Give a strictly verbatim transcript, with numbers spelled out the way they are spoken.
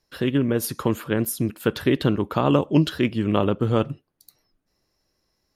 Regelmäßig Konferenzen mit Vertretern lokaler und regionaler Behörden.